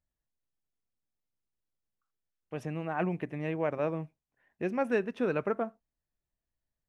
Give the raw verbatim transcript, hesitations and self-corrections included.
Pues en un álbum que tenía ahí guardado. Es más, de, de hecho, de la prepa.